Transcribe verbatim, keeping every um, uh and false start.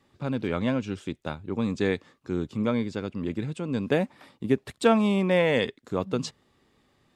판에도 영향을 줄 수 있다. 요건 이제 그 김광일 기자가 좀 얘기를 해줬는데 이게 특정인의 그 어떤